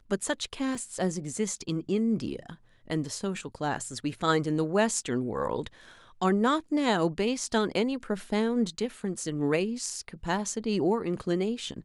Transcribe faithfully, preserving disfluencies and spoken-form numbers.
But such castes as exist in India and the social classes we find in the Western world are not now based on any profound difference in race, capacity, or inclination.